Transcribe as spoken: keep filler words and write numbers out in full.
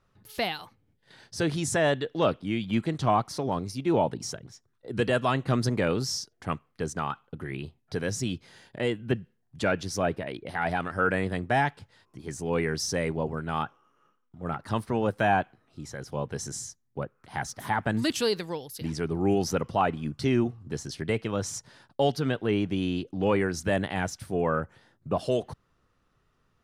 Fail. So he said, look, you, you can talk so long as you do all these things. The deadline comes and goes. Trump does not agree to this. He, uh, the judge is like, I, I haven't heard anything back. His lawyers say, well, we're not, we're not comfortable with that. He says, well, this is what has to happen. Literally the rules. Yeah. These are the rules that apply to you too. This is ridiculous. Ultimately, the lawyers then asked for the whole